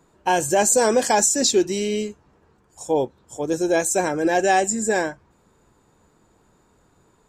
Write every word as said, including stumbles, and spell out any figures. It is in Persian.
از دست همه خسته شدی؟ خب خودتو دست همه نده عزیزم.